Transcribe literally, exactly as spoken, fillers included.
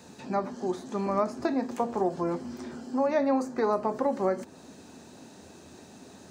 на вкус. Думаю, остынет, попробую. Но я не успела попробовать.